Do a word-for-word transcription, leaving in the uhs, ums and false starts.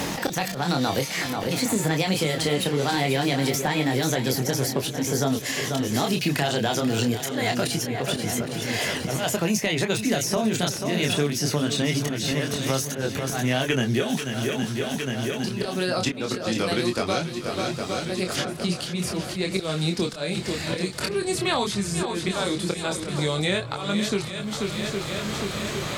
Kontraktowano nowych, nowych. I wszyscy zastanawiamy się, czy przebudowana Jagiellonia będzie w stanie nawiązać do sukcesów z poprzednich sezonów. Nowi piłkarze dadzą drużynie tyle jakości, co poprzednicy. Zara Sokolińska i Grzegorz Pilat są już na stadionie przy ulicy Słonecznej. Witam cię, was dnia gnębią. Dzień dobry, dzień dobry, dzień dobry, witamy. Tak jak wszystkich kibiców Jagiellonii tutaj, które nie śmiało się zbierają tutaj na stadionie, ale myślę, że...